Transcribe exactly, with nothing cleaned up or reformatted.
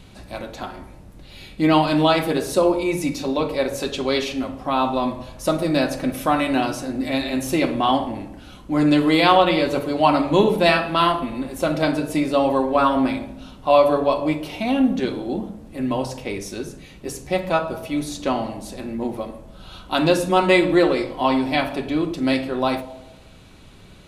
at a time. You know, in life it is so easy to look at a situation, a problem, something that's confronting us and, and, and see a mountain, when the reality is if we want to move that mountain, sometimes it seems overwhelming. However, what we can do in most cases is pick up a few stones and move them. On this Monday, really, all you have to do to make your life